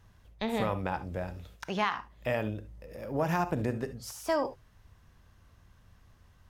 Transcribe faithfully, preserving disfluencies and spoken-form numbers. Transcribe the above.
mm-hmm. from Matt and Ben. Yeah. And what happened? Did the- so